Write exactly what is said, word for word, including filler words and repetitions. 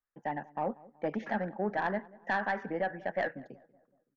mit seiner Frau, der Dichterin Gro Dale, zahlreiche Bilderbücher veröffentlicht.